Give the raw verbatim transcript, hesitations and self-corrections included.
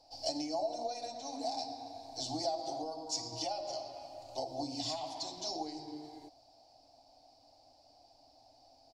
And the only way to do that is we have to work together, but we have to do it